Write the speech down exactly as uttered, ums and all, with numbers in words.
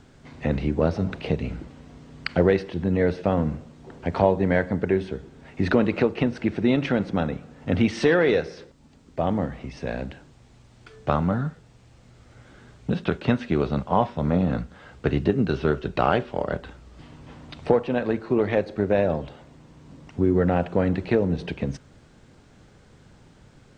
And he wasn't kidding. I raced to the nearest phone. I called the American producer. He's going to kill Kinski for the insurance money. And he's serious. Bummer, he said. Bummer? Mister Kinski was an awful man, but he didn't deserve to die for it. Fortunately, cooler heads prevailed. We were not going to kill Mister Kinski.